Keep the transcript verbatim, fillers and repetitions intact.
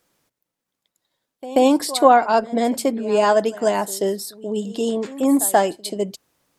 Thanks to our augmented reality glasses, we gain insight to the